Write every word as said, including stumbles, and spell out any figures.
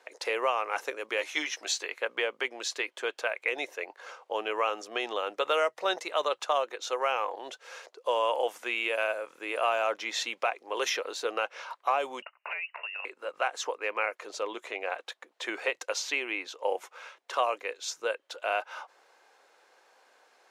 Like Tehran, I think that'd be a huge mistake. It'd be a big mistake to attack anything on Iran's mainland. But there are plenty other targets around uh, of the uh, the I R G C-backed militias, and uh, I would that that's what the Americans are looking at, to hit a series of targets that uh,